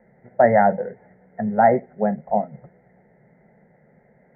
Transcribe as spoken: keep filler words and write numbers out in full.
by others, and life went on.